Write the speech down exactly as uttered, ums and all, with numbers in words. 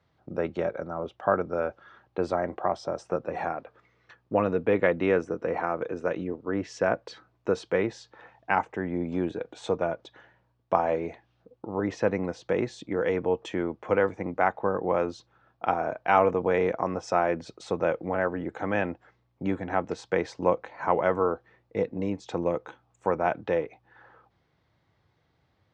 they get, and that was part of the design process that they had. One of the big ideas that they have is that you reset the space after you use it, so that by resetting the space, you're able to put everything back where it was, uh, out of the way on the sides, so that whenever you come in, you can have the space look however it needs to look for that day.